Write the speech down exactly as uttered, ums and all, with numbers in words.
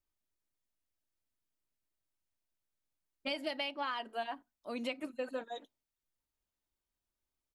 Bez bebek vardı. Oyuncak kız bez bebek.